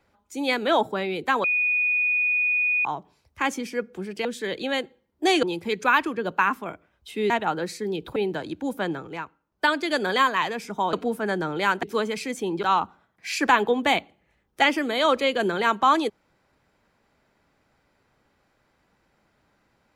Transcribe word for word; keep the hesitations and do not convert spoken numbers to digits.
今年没有婚运，但我哦，它其实不是这样，就是因为那个你可以抓住这个 buffer 去代表的是你推运的一部分能量。当这个能量来的时候，部分的能量做一些事情，你就要事半功倍。但是没有这个能量帮你